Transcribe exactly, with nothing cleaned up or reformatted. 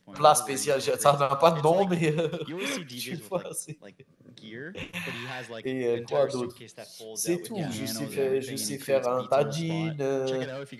Lá spécial, ça n'a pas de nom, mais... You always see D Js with like, like gear, but he has like an entire suitcase that folds out with piano. Je sais faire un tagine.